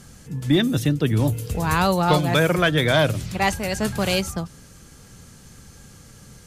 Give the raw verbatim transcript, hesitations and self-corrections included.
Bien me siento yo. Wow, wow. Con gracias. Verla llegar. Gracias, gracias por eso.